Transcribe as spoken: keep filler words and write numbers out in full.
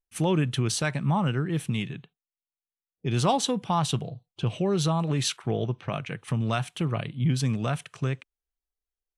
floated to a second monitor if needed. It is also possible to horizontally scroll the project from left to right using left-click